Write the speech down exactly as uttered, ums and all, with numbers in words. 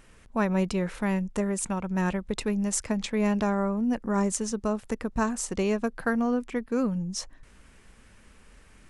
Why, my dear friend, there is not a matter between this country and our own that rises above the capacity of a colonel of dragoons.